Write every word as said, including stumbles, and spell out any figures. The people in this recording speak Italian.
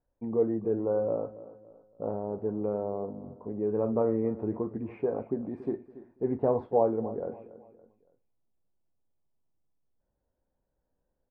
singoli del, eh, del, come dire, dell'andamento, dei colpi di scena, quindi sì, evitiamo spoiler magari.